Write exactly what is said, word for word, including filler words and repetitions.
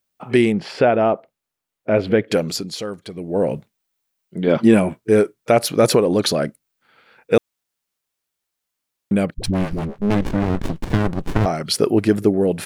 being set up as victims and served to the world. Yeah. You know, it, that's, that's what it looks like. It, up to tribes that will give the world